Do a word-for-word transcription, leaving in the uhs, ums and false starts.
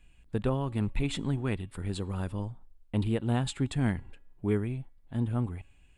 The dog impatiently waited for his arrival, and he at last returned, weary and hungry.